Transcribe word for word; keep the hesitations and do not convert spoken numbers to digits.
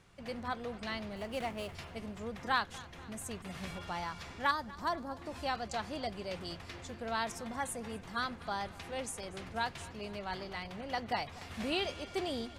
दिन भर लोग लाइन में लगे रहे, लेकिन रुद्राक्ष नसीब नहीं हो पाया। रात भर भक्तों की आवाजाही लगी रही। शुक्रवार सुबह से ही धाम पर फिर से रुद्राक्ष लेने वाले लाइन में लग गए। भीड़ इतनी